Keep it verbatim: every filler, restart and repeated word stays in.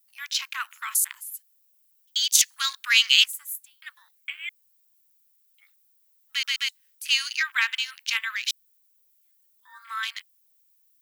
your checkout process. Each will bring a sustainable to your revenue generation. Online